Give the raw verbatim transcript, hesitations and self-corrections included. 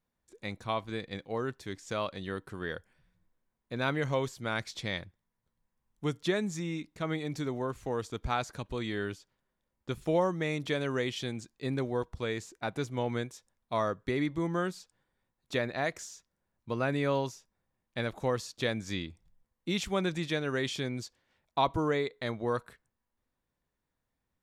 and confident in order to excel in your career. And I'm your host, Max Chan. With Gen Z coming into the workforce the past couple of years, the four main generations in the workplace at this moment are baby boomers, Gen X, millennials, and of course, Gen Z. Each one of these generations operate and work